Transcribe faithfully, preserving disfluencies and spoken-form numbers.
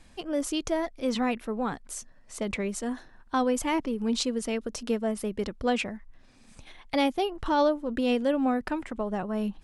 Aunt Lisita is right for once, said Teresa, always happy when she was able to give us a bit of pleasure. And I think Paula will be a little more comfortable that way.